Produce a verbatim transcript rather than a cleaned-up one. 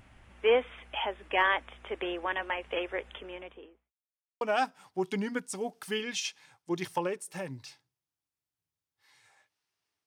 This has got to be one of my favorite communities. Wo du nicht mehr zurück willst, wo dich verletzt haben.